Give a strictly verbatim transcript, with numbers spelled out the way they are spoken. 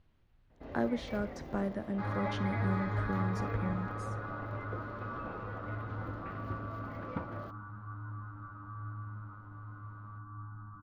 I was shocked by the unfortunate young queen's appearance.